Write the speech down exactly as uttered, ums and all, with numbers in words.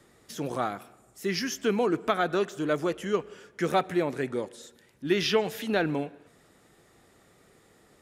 sont rares. C'est justement le paradoxe de la voiture que rappelait André Gorz. Les gens, finalement,